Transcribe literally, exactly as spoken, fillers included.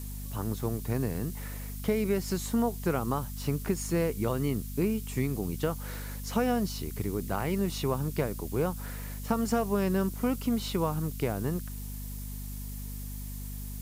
방송되는 케이비에스 수목 드라마 징크스의 연인의 주인공이죠. 서연씨 그리고 나인우씨와 함께 할 거고요. 삼, 사부에는 폴킴씨와 함께하는